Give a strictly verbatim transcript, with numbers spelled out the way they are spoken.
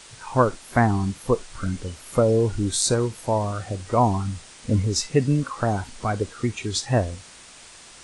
Hart found footprint of foe who so far had gone in his hidden craft by the creature's head.